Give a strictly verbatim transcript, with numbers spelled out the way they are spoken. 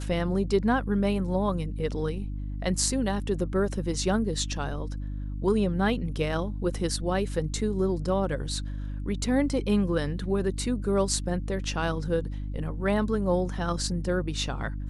family did not remain long in Italy, and soon after the birth of his youngest child, William Nightingale, with his wife and two little daughters, returned to England, where the two girls spent their childhood in a rambling old house in Derbyshire.